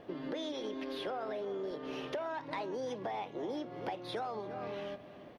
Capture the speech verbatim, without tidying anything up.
были пчелами, то они бы ни почем